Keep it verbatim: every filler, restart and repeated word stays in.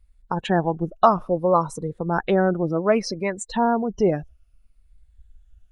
I traveled with awful velocity, for my errand was a race against time with death.